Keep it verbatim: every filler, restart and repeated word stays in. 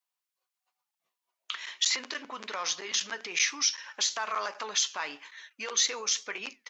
Senten que un tros d'ells mateixos està arrelat a l'espai i el seu esperit